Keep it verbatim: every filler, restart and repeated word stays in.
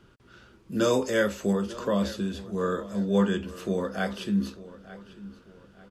No Air Force Crosses were awarded for actions